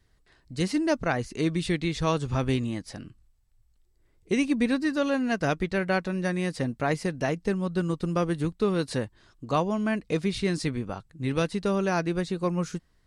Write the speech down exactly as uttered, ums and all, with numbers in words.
Jacinda price এই বিষয়টি সহজভাবেই নিয়েছেন। এদিকে বিরোধী দলের নেতা পিটার ডাটন জানিয়েছেন, প্রাইসের দায়িত্বের মধ্যে নতুনভাবে যুক্ত হয়েছে গভর্নমেন্ট এফিসিয়েন্সি বিভাগ। নির্বাচিত হলে আদিবাসী কর্মসূচি